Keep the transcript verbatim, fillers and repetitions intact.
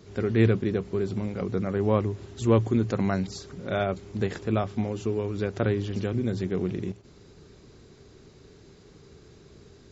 تر ډیره بریده پورې زموږ او د نړیوالو ځواکونو ترمنځ د اختلاف موضوع او زیاتره یې جنجالونه زېږولي دي.